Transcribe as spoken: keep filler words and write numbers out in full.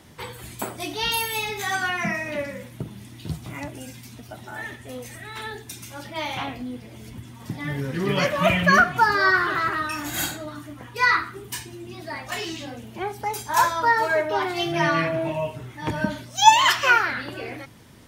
The game is over. I don't need the football. Okay. I don't need it. No. You were like football. Yeah. He's like, what are you doing? That's like football. Oh, we're watching. Um, uh, yeah.